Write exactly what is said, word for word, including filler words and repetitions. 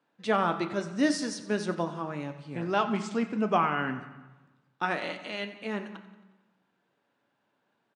job because this is miserable how I am here. And let me sleep in the barn. I and and